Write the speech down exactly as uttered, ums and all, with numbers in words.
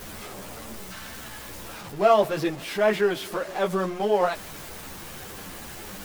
Wealth as in treasures forevermore.